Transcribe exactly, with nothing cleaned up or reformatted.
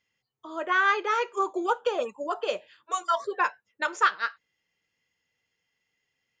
เออ ได้ ๆ เออ กูว่าเก๋ กูว่าเก๋ มึง แล้วคือแบบน้ำสังอะ